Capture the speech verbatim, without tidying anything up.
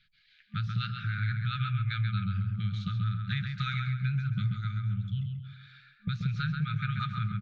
بس لا بلبن جامدة، أنا بحبها الصراحة، أي طاجن بينزل بروح أجربه على طول. بس من ساعة ما كانوا قفلوا